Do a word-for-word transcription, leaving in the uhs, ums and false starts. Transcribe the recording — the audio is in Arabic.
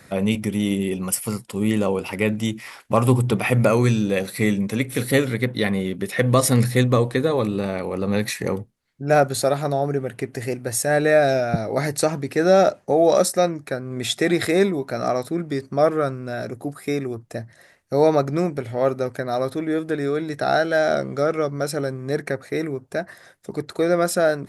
نجري المسافات الطويلة والحاجات دي. برضو كنت بحب قوي الخيل. انت ليك في الخيل؟ ركب يعني بتحب اصلا الخيل بقى وكده، ولا ولا مالكش فيه قوي؟ لا بصراحة أنا عمري ما ركبت خيل، بس أنا ليا واحد صاحبي كده هو أصلا كان مشتري خيل وكان على طول بيتمرن ركوب خيل وبتاع. هو مجنون بالحوار ده، وكان على طول يفضل يقول لي تعالى نجرب مثلا نركب خيل وبتاع. فكنت كل مثلا